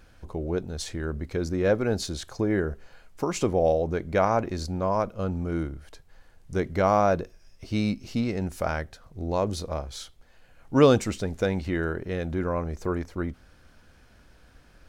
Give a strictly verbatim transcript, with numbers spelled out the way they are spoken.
witness here because the evidence is clear. First of all, that God is not unmoved, that God, He, He in fact loves us. Real interesting thing here in Deuteronomy thirty-three.